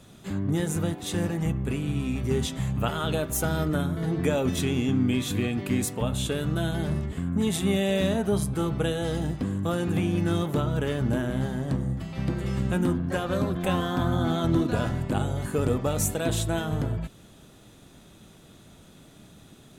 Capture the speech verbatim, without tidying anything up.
Dnes večer neprídeš váľať sa na gauči, myšlienky splašené. Nič nie je dosť dobré, len víno varené. Nuda veľká, nuda, tá choroba strašná.